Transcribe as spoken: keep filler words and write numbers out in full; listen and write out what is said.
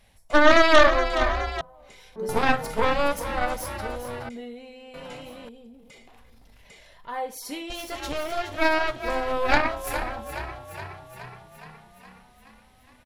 'Cause what's closest to me, I see the children grow outside.